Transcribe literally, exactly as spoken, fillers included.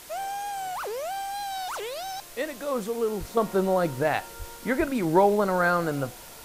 And it goes a little something like that. You're going to be rolling around in the